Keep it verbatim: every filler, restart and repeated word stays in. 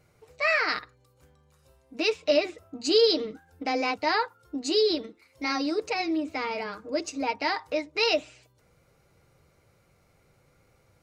Fa. This is Jim, the letter Jim. Now you tell me, Saira, which letter is this?